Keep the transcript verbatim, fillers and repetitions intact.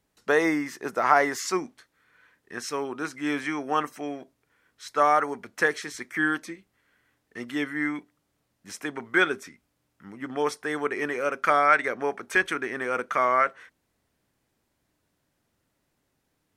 Spades is the highest suit. And so this gives you a wonderful starter with protection, security, and give you the stability. You're more stable than any other card. You got more potential than any other card.